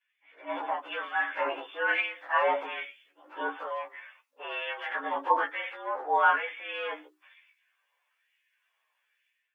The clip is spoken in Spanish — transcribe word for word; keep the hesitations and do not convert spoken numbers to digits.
en esos partidos más religiones, a veces incluso eh, aumentando un poco el peso, o a veces